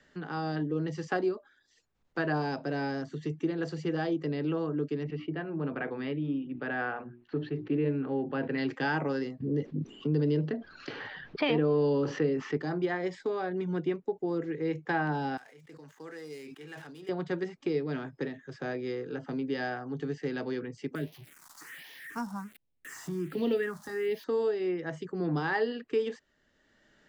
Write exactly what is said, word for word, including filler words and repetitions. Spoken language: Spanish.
a lo necesario para, para subsistir en la sociedad y tener lo, lo que necesitan, bueno, para comer y, y para subsistir en, o para tener el carro de, de, independiente. Sí. Pero se, se cambia eso al mismo tiempo por esta, este confort eh, que es la familia muchas veces, que, bueno, esperen, o sea, que la familia muchas veces es el apoyo principal. Ajá. Sí, ¿cómo lo ven ustedes eso? Eh, así como mal que ellos